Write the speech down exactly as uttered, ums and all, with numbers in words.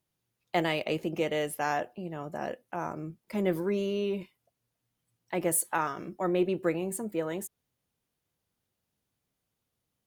And I, I think it is that, you know, that um, kind of re, I guess, um, or maybe bringing some feelings